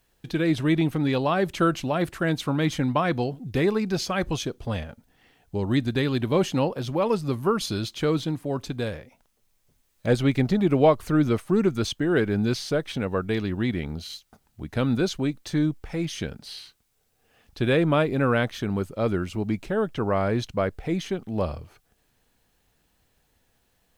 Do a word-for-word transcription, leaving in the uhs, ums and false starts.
Today's reading from the Alive Church Life Transformation Bible Daily Discipleship Plan. We'll read the daily devotional as well as the verses chosen for today. As we continue to walk through the fruit of the Spirit in this section of our daily readings, we come this week to patience. Today, my interaction with others will be characterized by patient love.